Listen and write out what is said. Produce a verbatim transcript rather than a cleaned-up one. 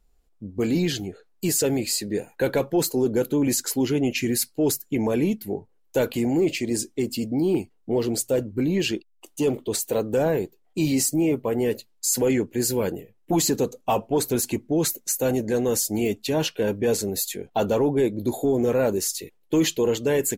ближних и самих себя. Как апостолы готовились к служению через пост и молитву, так и мы через эти дни можем стать ближе к тем, кто страдает, и яснее понять свое призвание. Пусть этот апостольский пост станет для нас не тяжкой обязанностью, а дорогой к духовной радости, той, что рождается